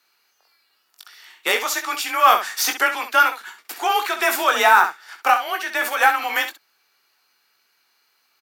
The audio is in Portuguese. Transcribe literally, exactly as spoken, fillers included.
E aí você continua se perguntando, como que eu devo olhar? Para onde eu devo olhar no momento